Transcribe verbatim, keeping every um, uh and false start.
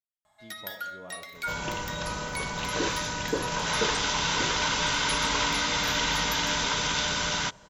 Default U I.